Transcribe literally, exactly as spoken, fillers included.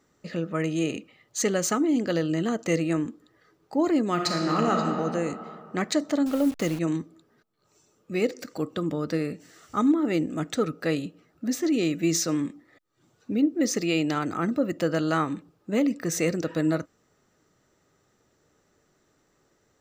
இகள் வழியே சில சமயங்களில் நிலா தெரியும். கூரை மாற்ற நாளாகும்போது நட்சத்திரங்களும் தெரியும். வேர்த்து கொட்டும்போது அம்மாவின் மற்றொரு கை விசிறியை வீசும். மின் விசிறியை நான் அனுபவித்ததெல்லாம் வேலைக்கு சேர்ந்த பின்னர்.